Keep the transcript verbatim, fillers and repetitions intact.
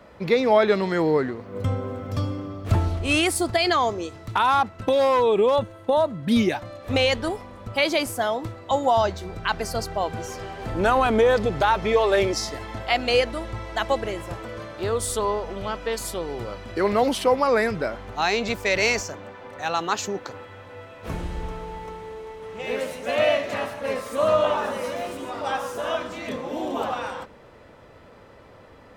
Ninguém olha no meu olho. E isso tem nome. Aporofobia. Medo, rejeição ou ódio a pessoas pobres. Não é medo da violência. É medo da pobreza. Eu sou uma pessoa. Eu não sou uma lenda. A indiferença, ela machuca. Respeite as pessoas em situação de rua.